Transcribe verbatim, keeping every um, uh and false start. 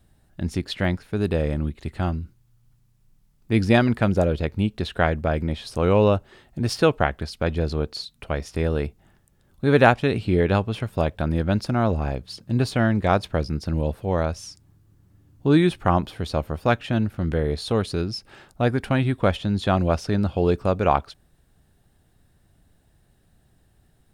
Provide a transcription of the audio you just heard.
and seek strength for the day and week to come. The Examen comes out of a technique described by Ignatius Loyola and is still practiced by Jesuits twice daily. We have adapted it here to help us reflect on the events in our lives and discern God's presence and will for us. We'll use prompts for self-reflection from various sources, like the twenty-two questions John Wesley and the Holy Club at Oxford